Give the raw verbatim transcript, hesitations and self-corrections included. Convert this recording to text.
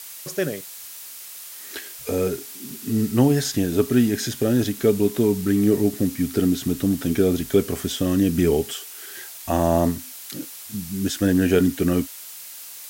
stejný. Uh, no jasně, za první, jak jsi správně říkal, bylo to Bring Your Own Computer, my jsme tomu tenkrát říkali profesionálně B I O C a my jsme neměli žádný turnaj